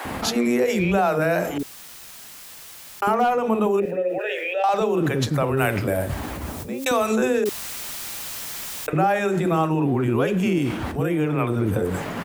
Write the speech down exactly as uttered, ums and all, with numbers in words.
ஆட்சியிலேயே இல்லாத நாடாளுமன்ற உறுப்பினர் கூட இல்லாத ஒரு கட்சி தமிழ்நாட்டில் நீங்க வந்து ரெண்டாயிரத்தி நானூறு கோடி ரூபாய்க்கு முறைகேடு நடந்திருக்காரு.